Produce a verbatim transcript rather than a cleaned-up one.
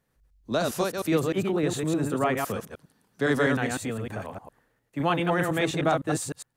Left foot feels equally as smooth as the right foot. Very, very nice feeling pedal. If you want any more information about this